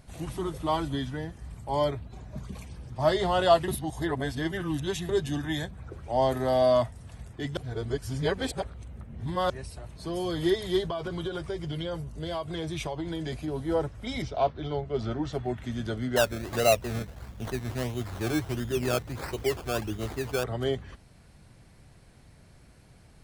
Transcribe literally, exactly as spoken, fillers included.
खूबसूरत फ्लावर्स भेज रहे हैं। और भाई हमारे आर्टिस्ट मुखिर रमेश ये भी ज्वेलरी है और एकदम सो यही यही बात है। मुझे लगता है कि दुनिया में आपने ऐसी शॉपिंग नहीं देखी होगी और प्लीज आप इन लोगों को जरूर सपोर्ट कीजिए जब भी आते इधर आते हैं, इनके जरूर खरीदिए। आपकी सपोर्ट स्मॉल बिजनेस के यार हमें